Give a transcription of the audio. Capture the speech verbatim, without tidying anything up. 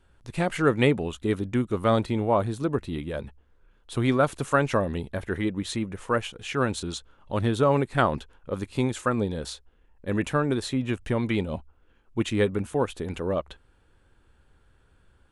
The capture of Naples gave the Duke of Valentinois his liberty again, so he left the French army after he had received fresh assurances on his own account of the king's friendliness, and returned to the siege of Piombino, which he had been forced to interrupt.